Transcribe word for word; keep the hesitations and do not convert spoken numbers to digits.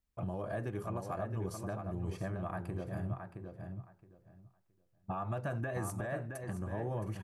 اما هو قادر اما يخلص هو على قادر ابنه، بس ده يخلص على ابنه ابنه، مش بس هيعمل ده معاه ابنه كده، مش هيعمل فاهم؟ معاه كده، فاهم؟ عامة ده عامة اثبات ده ان اثبات هو مفيش